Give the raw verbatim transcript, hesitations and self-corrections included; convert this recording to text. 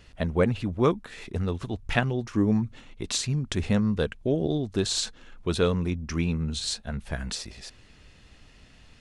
and when he woke in the little panelled room, it seemed to him that all this was only dreams and fancies.